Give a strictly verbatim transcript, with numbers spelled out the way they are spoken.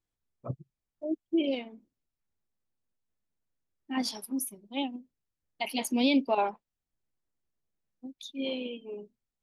Ok. Ah, j'avoue, c'est vrai, hein. La classe moyenne, quoi. Ok.